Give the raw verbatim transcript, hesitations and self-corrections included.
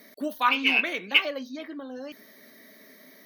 กูฟังอยู่ไม่เห็นได้อะไรเหี้ยขึ้นมาเลย